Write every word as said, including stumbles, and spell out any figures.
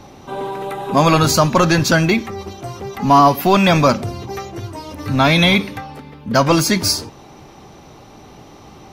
మమ్మల్ని సంప్రదించండి. మా phone number nine eight double six